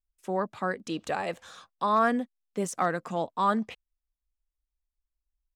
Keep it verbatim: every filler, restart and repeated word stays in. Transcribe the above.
four-part deep dive on this article on